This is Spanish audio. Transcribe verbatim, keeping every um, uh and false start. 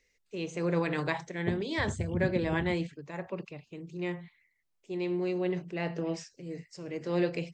Sí, seguro, bueno, gastronomía, seguro que la van a disfrutar porque Argentina tiene muy buenos platos, eh, sobre todo lo que es